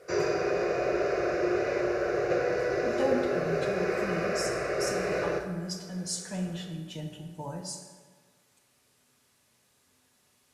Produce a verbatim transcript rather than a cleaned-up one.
"Don't hurt your feelings," said the alchemist in a strangely gentle voice.